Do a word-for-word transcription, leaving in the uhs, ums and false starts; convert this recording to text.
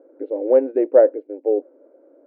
Because on Wednesday, practice in full.